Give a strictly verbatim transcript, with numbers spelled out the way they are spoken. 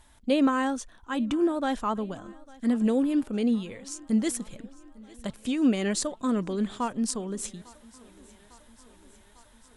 Nay, Myles, I do know thy father well, and have known him for many years, and this of him, that few men are so honourable in heart and soul as he.